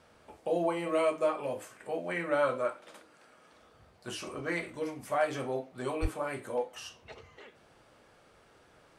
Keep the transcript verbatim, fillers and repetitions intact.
all the way around that loft, all the way around that. The sort of mate goes and flies them up, they only fly cocks.